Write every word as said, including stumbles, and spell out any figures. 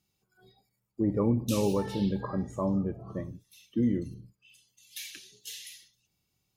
We don't know what's in the confounded thing, do you?